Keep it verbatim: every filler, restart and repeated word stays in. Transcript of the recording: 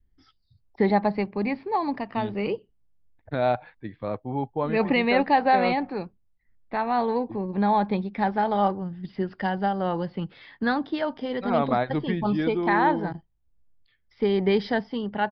Você já passei por isso? Não, nunca Hum. casei. Ah, tem que falar pro, pro homem Meu pedir em primeiro casamento. casamento. Tá maluco? Não, ó, tem que casar logo. Preciso casar logo, assim. Não que eu queira também, Não, porque mas o assim, quando você pedido. casa, você deixa assim pra